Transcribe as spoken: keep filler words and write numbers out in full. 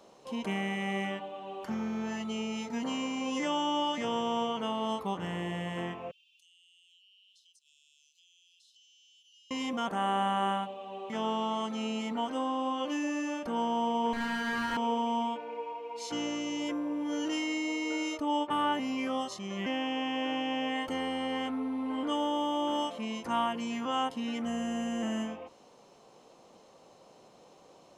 聞け国々よ喜べまた世に戻ると真理と愛を教え天の光は君